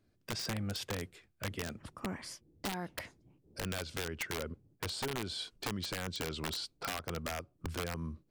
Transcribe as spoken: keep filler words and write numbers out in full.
the same mistake again. Of course. Dark. And that's very true. I mean, as soon as Timmy Sanchez was talking about them